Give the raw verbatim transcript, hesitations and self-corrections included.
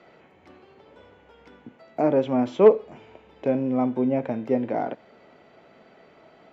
Ares masuk dan lampunya gantian ke Ares.